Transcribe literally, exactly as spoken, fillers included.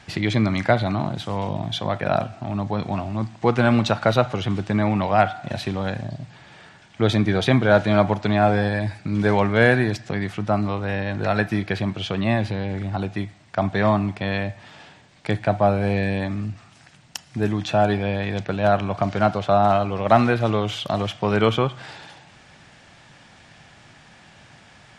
Siguió siendo mi casa, ¿no? Eso, eso va a quedar. Uno puede, bueno, uno puede tener muchas casas, pero siempre tiene un hogar, y así lo he, lo he sentido siempre. He tenido la oportunidad de, de volver y estoy disfrutando de, del Athletic que siempre soñé, ese Athletic campeón que, que es capaz de, de luchar y de, y de pelear los campeonatos a los grandes, a los, a los poderosos.